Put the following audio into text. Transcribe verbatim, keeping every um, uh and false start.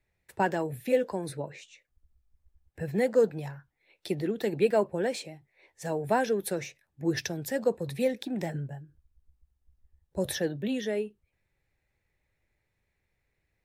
wpadał w wielką złość. Pewnego dnia, kiedy Lutek biegał po lesie, zauważył coś błyszczącego pod wielkim dębem. Podszedł bliżej